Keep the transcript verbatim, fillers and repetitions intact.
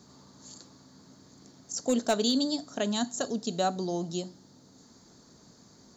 сколько времени хранятся у тебя блоги